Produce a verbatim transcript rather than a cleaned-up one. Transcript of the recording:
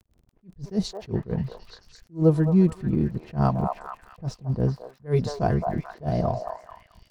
You possess children. He will have renewed for you the charm which custom does very decidedly fail.